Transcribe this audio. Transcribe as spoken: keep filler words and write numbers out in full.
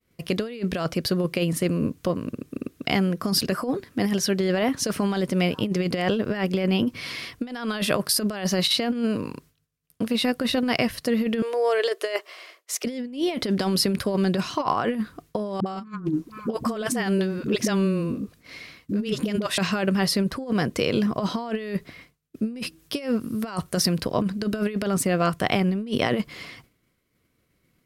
Då är det ju bra tips att boka in sig på en konsultation med en hälsorådgivare, så får man lite mer individuell vägledning. Men annars också bara så här, känn, försök att känna efter hur du mår, lite skriv ner typ de symptomen du har och, och kolla sen liksom vilken dosha hör de här symptomen till. Och har du mycket vata-symptom, då behöver du balansera vata ännu mer.